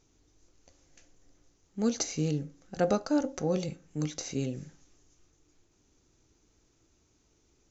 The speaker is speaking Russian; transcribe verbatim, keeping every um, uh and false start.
мультфильм робокар поли мультфильм